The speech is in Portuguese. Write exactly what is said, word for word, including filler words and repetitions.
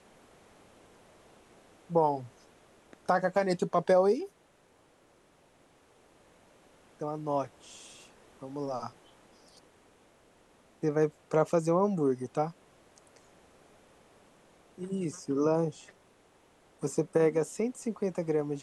Bom, tá com a caneta e o papel aí? Então anote. Vamos lá. Você vai pra fazer o hambúrguer, tá? Isso, lanche. Você pega cento e cinquenta gramas